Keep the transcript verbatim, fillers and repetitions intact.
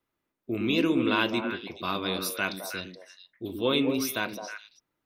V miru mladi pokopavajo starce, v vojni starci.